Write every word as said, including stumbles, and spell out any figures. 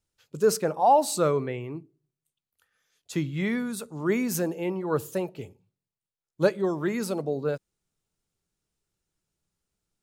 But this can also mean to use reason in your thinking. Let your reasonableness